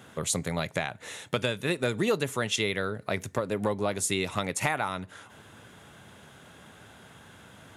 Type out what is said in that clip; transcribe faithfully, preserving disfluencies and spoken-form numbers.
or something like that. But the the, the real differentiator, like the part that Rogue Legacy hung its hat on,